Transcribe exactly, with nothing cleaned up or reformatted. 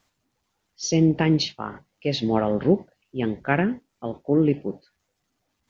Cent anys fa que es mor el ruc i encara el cul li put.